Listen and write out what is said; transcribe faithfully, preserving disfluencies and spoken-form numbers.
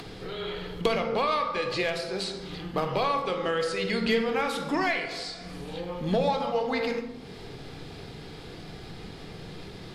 But above the justice, above the mercy, you've given us grace. More than what we can